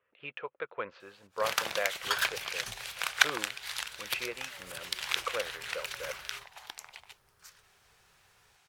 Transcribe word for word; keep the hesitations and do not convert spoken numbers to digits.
He took the quinces and brought them back to his sister, who, when she had eaten them, declared herself dead.